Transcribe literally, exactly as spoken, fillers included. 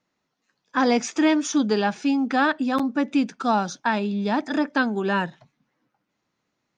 A l'extrem sud de la finca hi ha un petit cos aïllat rectangular.